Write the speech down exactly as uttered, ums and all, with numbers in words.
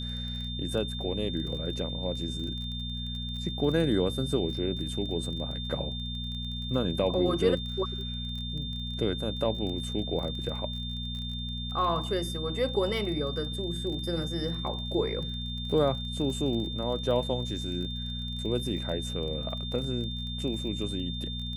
以在国内旅游来讲的话，其实其实国内旅游甚至我觉得比出国成本还高。那你倒不如、哦、我觉得我对，但倒不如出国还比较好。哦，确实，我觉得国内旅游的住宿真的是好贵哦。对啊，住宿，然后交通其实除非自己开车啦，但是住宿就是一点。